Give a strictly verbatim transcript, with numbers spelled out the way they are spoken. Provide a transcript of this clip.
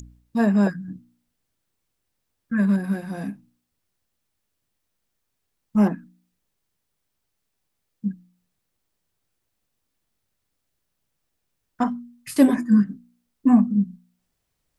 はいはい。はいはいはいはい。はい。あ、してます、してます。うんうん。